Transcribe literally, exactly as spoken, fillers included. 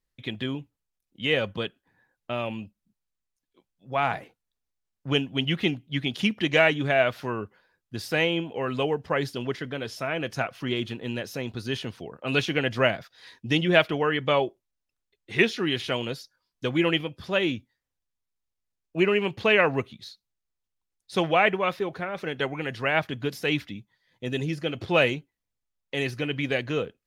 you can do. Yeah, but um, why? When when you can you can keep the guy you have for the same or lower price than what you're going to sign a top free agent in that same position for, unless you're going to draft. Then you have to worry about, history has shown us that we don't even play. We don't even play our rookies. So why do I feel confident that we're going to draft a good safety and then he's going to play and it's going to be that good?